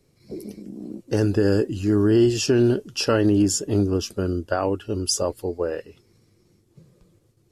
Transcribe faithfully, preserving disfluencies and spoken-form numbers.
And the Eurasian Chinese Englishman bowed himself away.